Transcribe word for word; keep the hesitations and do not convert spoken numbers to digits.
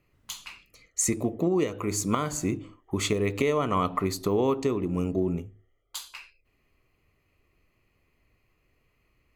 Sikukuu ya Krismasi husherekewa na Wakristo wote ulimwenguni.